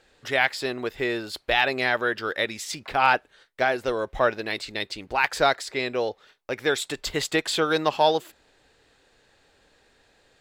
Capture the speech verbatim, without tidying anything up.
Jackson with his batting average, or Eddie Cicotte, guys that were a part of the nineteen nineteen Black Sox scandal. Like, their statistics are in the Hall of Fame.